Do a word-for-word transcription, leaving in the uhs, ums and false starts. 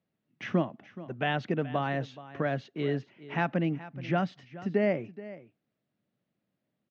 Trump. The basket of bias press is happening just today.